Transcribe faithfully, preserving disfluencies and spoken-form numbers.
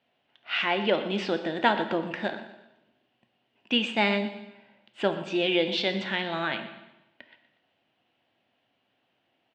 还有你所得到的功课。第三，总结人生 timeline。